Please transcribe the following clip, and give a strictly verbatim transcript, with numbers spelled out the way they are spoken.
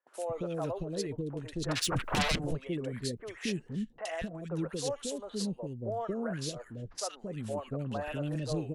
for the fellow was able to accept powerfully into execution, to end with the resourcefulness of a born wrestler suddenly formed a plan of his own.